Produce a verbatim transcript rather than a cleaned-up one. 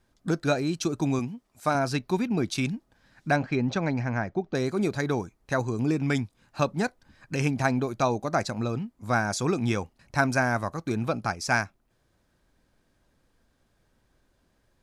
Đứt gãy chuỗi cung ứng và dịch cô vít mười chín đang khiến cho ngành hàng hải quốc tế có nhiều thay đổi theo hướng liên minh, hợp nhất để hình thành đội tàu có tải trọng lớn và số lượng nhiều tham gia vào các tuyến vận tải xa.